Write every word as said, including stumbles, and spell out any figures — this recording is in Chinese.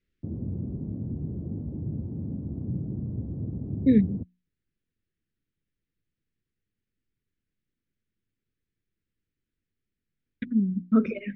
嗯。嗯，OK。